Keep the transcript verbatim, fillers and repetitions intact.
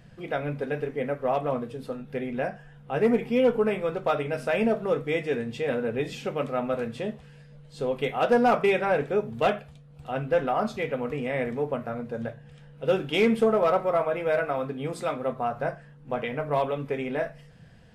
தூக்கிட்டாங்கன்னு தெரியல, திருப்பி என்ன ப்ராப்ளம் வந்துச்சுன்னு சொல்ல தெரியல. அதே மாதிரி கீழே கூட இங்க வந்து பாத்தீங்கன்னா சைன் அப்னு ஒரு பேஜ் இருந்துச்சு, அதுல ரெஜிஸ்டர் பண்ற மாதிரி இருந்துச்சு. ஸோ ஓகே, அதெல்லாம் அப்படியே தான் இருக்கு. பட் அந்த லான்ச் டேட்டை மட்டும் ஏன் ரிமூவ் பண்ணிட்டாங்கன்னு தெரியல. அதாவது கேம்ஸோட வரப்போற மாதிரி வேற நான் வந்து நியூஸ்லாம் கூட பார்த்தேன், பட் என்ன ப்ராப்ளம் தெரியல.